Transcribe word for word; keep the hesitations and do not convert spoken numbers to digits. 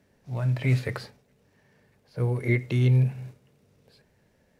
one thirty-six. So eighteen